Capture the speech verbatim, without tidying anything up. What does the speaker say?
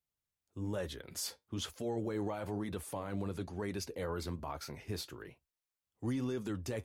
Legends, whose four-way rivalry defined one of the greatest eras in boxing history. Relive their decades